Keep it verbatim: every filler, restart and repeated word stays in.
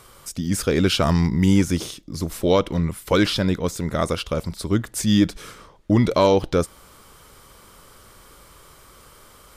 die israelische Armee sich sofort und vollständig aus dem Gazastreifen zurückzieht und auch, dass